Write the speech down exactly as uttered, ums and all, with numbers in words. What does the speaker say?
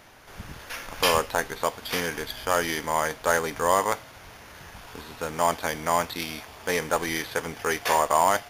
I thought I'd take this opportunity to show you my daily driver. This is a nineteen ninety B M W seven thirty-five i.